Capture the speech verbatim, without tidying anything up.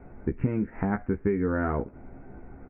The Kings have to figure out